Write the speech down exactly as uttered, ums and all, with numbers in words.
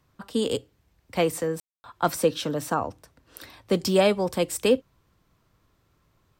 cases of sexual assault. The D A will take steps